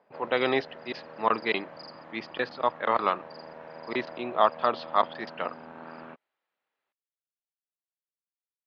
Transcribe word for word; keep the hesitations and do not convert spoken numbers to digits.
Protagonist is Morgaine, priestess of Avalon, who is King Arthur's half-sister.